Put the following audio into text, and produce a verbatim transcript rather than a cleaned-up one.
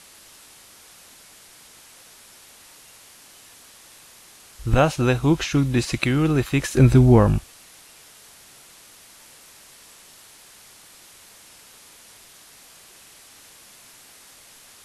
Thus the hook should be securely fixed in the worm.